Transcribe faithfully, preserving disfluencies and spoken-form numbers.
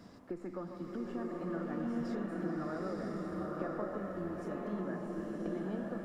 que se constituyan en organizaciones innovadoras, que aporten iniciativas, elementos